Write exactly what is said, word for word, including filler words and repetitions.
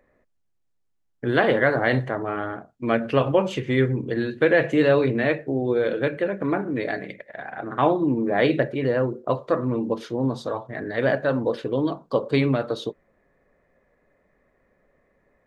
لا يا جدع، انت ما ما تلخبطش فيهم. الفرقه تقيله قوي هناك، وغير كده كمان يعني معاهم لعيبه تقيله قوي اكتر من برشلونه صراحه. يعني لعيبه اتقل من برشلونه كقيمه تسوق.